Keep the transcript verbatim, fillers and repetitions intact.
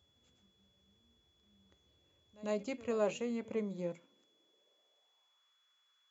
найди приложение премьер